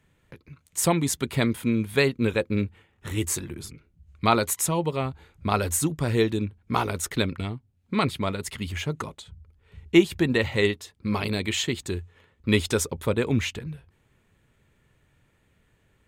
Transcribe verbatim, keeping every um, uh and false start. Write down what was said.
Zombies bekämpfen, Welten retten, Rätsel lösen. Mal als Zauberer, mal als Superheldin, mal als Klempner, manchmal als griechischer Gott. Ich bin der Held meiner Geschichte, nicht das Opfer der Umstände.